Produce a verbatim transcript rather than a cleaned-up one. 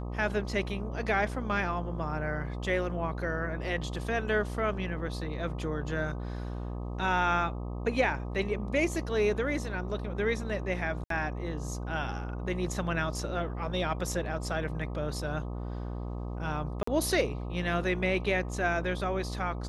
have them taking a guy from my alma mater, Jalen Walker, an edge defender from University of Georgia. Uh, but yeah, they basically the reason I'm looking, the reason that they have that is uh, they need someone else uh, on the opposite outside of Nick Bosa. Um, but we'll see. You know, they may get. Uh, there's always talks